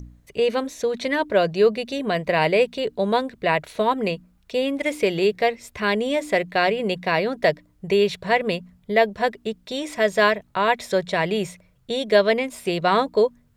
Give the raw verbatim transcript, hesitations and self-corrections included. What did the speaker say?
एवं सूचना प्रौद्योगिकी मंत्रालय के उमंग प्लेटफ़ॉर्म ने केंद्र से लेकर स्थानीय सरकारी निकायों तक देश भर में लगभग इक्कीस हजार आठ सौ चालीस ई गवर्नेंस सेवाओं को